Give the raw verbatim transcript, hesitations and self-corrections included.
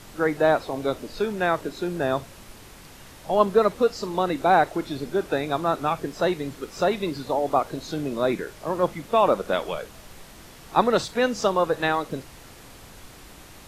grade that, so I'm going to consume now, consume now. Oh, I'm going to put some money back, which is a good thing. I'm not knocking savings, but savings is all about consuming later. I don't know if you've thought of it that way. I'm going to spend some of it now and consume.